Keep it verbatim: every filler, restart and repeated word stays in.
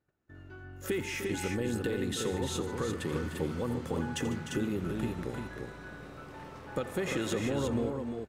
Fish is the main daily source of protein for one point two billion people. But fishes are more and more